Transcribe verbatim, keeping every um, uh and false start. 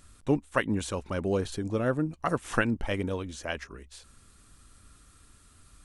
Don't frighten yourself, my boy, said Glenarvan. Our friend Paganel exaggerates.